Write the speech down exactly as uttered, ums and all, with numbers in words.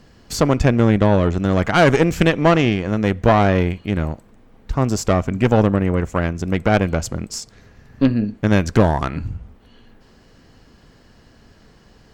someone ten million dollars and they're like, I have infinite money, and then they buy, you know, tons of stuff and give all their money away to friends and make bad investments, mm-hmm. and then it's gone.